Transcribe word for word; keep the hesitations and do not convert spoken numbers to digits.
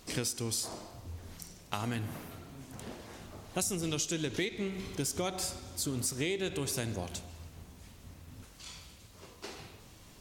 Christus. Amen. Lasst uns in der Stille beten, bis Gott zu uns redet durch sein Wort.